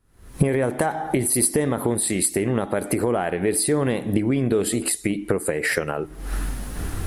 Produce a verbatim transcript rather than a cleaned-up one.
In realtà il sistema consiste in una particolare versione di Windows X P Professional.